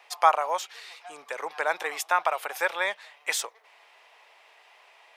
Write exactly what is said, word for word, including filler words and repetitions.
Espárragos interrumpe la entrevista para ofrecerle eso.